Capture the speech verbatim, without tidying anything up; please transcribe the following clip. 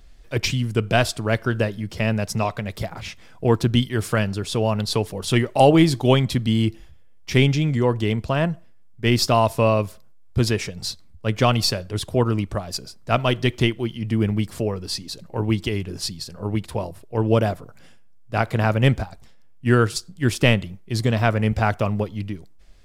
achieve the best record that you can that's not going to cash, or to beat your friends, or so on and so forth. So you're always going to be changing your game plan based off of positions. Like Johnny said, there's quarterly prizes. That might dictate what you do in week four of the season, or week eight of the season, or week twelve, or whatever. That can have an impact. Your, your standing is going to have an impact on what you do.